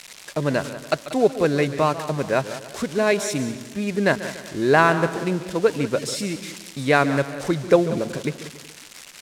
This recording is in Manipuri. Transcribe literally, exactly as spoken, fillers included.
ꯑꯃꯅ ꯑꯇꯣꯞꯄ ꯂꯩꯕꯥꯛ ꯑꯃꯗ ꯈꯨꯠꯂꯥꯏꯁꯤꯡ ꯄꯤꯗꯨꯅ ꯂꯥꯟꯗ ꯄꯨꯛꯅꯤꯡ ꯊꯧꯒꯠꯂꯤꯕ ꯑꯁꯤ ꯌꯥꯝꯅ ꯈꯣꯏꯗꯧ ꯂꯪꯈꯠꯂꯤ꯫